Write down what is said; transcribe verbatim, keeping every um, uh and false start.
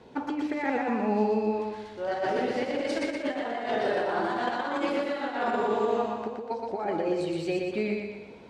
Faire l'amour, pourquoi les usais-tu?